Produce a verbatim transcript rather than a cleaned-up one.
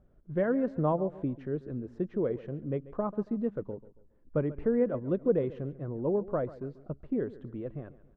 Various novel features in this situation make prophecy difficult, but a period of liquidation and lower prices appears to be at hand.